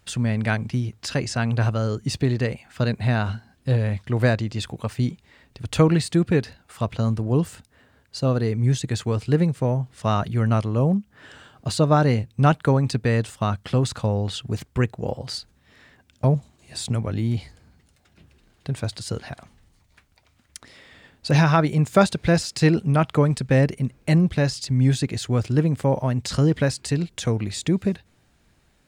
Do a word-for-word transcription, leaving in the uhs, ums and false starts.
summere en gang de tre sange, der har været i spil i dag fra den her øh, gloværdige diskografi. Det var Totally Stupid fra pladen The Wolf, så var det Music is Worth Living For fra You're Not Alone, og så var det Not Going to Bed fra Close Calls with Brick Walls. Og jeg snupper lige den første seddel her. Så her har vi en første plads til Not Going to Bed, en anden plads til Music is Worth Living For, og en tredje plads til Totally Stupid.